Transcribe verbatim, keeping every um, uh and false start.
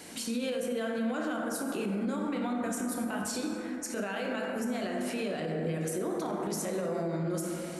Puis euh, ces derniers mois, j'ai l'impression qu'énormément de personnes sont parties. Parce que pareil, ma cousine, elle a fait, elle est restée longtemps en plus, elle en Australie.